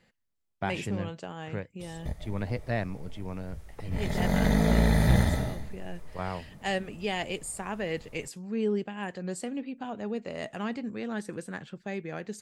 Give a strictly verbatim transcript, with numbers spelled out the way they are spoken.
Makes me want to die. Crits. Yeah. Do you want to hit them or do you want to hit them? Myself, yeah. Wow. Um. Yeah, it's savage. It's really bad, and there's so many people out there with it, and I didn't realize it was an actual phobia. I just